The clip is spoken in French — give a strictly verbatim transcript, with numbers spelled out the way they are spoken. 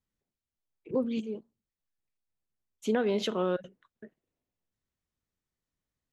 Obligé. Sinon, bien sûr, euh,